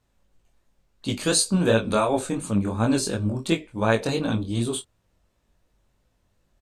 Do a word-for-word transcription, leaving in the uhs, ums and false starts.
Die Christen werden daraufhin von Johannes ermutigt, weiterhin an Jesus